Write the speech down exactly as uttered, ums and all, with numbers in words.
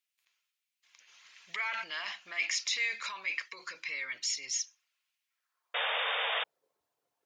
Radner makes two comic book appearances.